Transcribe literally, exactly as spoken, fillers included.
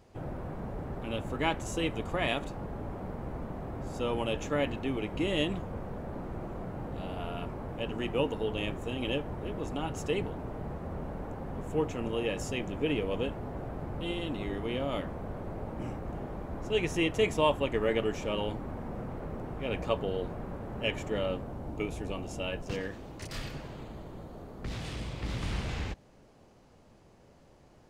And I forgot to save the craft. So when I tried to do it again, uh, I had to rebuild the whole damn thing, and it, it was not stable. But fortunately, I saved the video of it, and here we are. So you can see, it takes off like a regular shuttle. Got a couple extra boosters on the sides there.